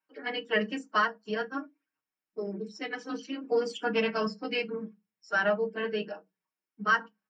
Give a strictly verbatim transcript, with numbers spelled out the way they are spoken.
तो मैंने एक लड़के से बात किया था, तो उससे मैं सोच रही हूँ पोस्ट वगैरह का उसको दे दूँ, सारा वो कर देगा। बाकी